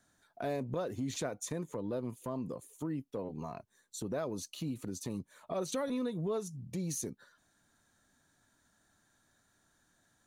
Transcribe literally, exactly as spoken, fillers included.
And but he shot ten for eleven from the free throw line. So that was key for this team. Uh, the starting unit was decent.